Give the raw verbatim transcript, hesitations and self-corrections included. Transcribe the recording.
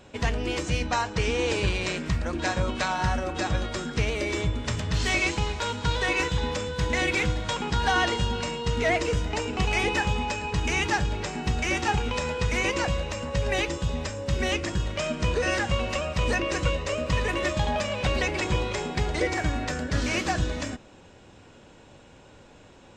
Tani si bate, roka roka roka ukute. Take it, take it, take it, lali, take it, eat it, eat it, eat it, eat it, make, make, good, zip it, zip it, lick it, eat it, eat it.